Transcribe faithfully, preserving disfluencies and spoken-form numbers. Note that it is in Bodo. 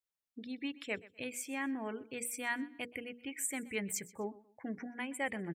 गिबि खेब एशियान अल एशियान एथलेटिक्स चेम्पियनशिपखौ खुंफुंनाय जादोंमोन।